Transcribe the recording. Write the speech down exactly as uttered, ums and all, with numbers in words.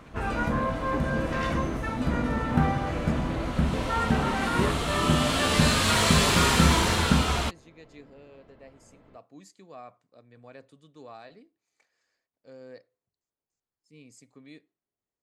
gigas de RAM D D R cinco da P U S C, a, a memória é tudo dual. Uh, sim, cinco mil...